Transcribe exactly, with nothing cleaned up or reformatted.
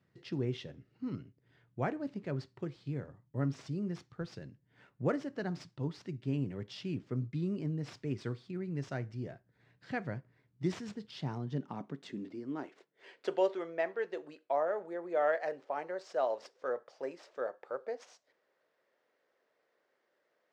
Situation. Hmm. Why do I think I was put here, or I'm seeing this person? What is it that I'm supposed to gain or achieve from being in this space or hearing this idea? Chevra, this is the challenge and opportunity in life. To both remember that we are where we are and find ourselves for a place, for a purpose,